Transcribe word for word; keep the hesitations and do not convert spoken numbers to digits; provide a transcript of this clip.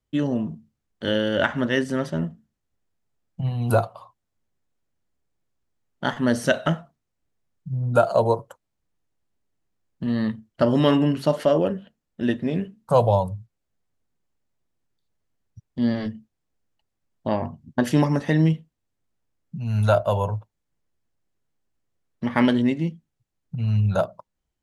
فيهم آه، احمد عز مثلا. مم، لا. احمد السقا. مم، لا برضه. مم. طب هما نجوم صف اول الاتنين؟ طبعا. مم. اه، هل فيهم احمد حلمي؟ مم، لا برضه. محمد هنيدي؟ مم، لا.